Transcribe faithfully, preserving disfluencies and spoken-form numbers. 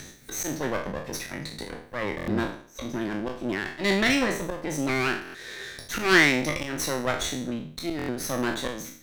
simply what the book is trying to do, right? And that's something I'm looking at. And in many ways, the book is not trying to answer what should we do so much as